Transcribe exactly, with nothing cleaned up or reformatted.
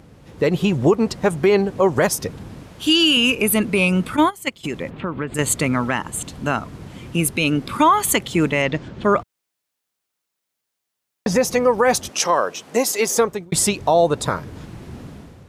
then he wouldn't have been arrested. He isn't being prosecuted for resisting arrest, though. He's being prosecuted for resisting arrest charge. This is something we see all the time.